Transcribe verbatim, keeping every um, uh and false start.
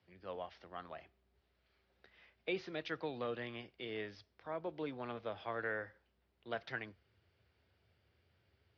and go off the runway. Asymmetrical loading is probably one of the harder left turning